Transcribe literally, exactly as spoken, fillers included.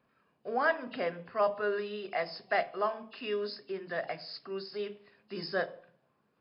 one can probably expect long queues in the exclusive dessert